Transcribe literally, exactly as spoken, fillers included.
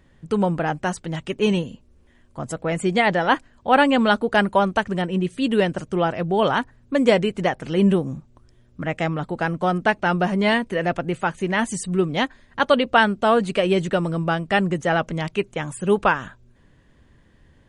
untuk memberantas penyakit ini. Konsekuensinya adalah orang yang melakukan kontak dengan individu yang tertular Ebola menjadi tidak terlindung. Mereka yang melakukan kontak tambahnya tidak dapat divaksinasi sebelumnya atau dipantau jika ia juga mengembangkan gejala penyakit yang serupa.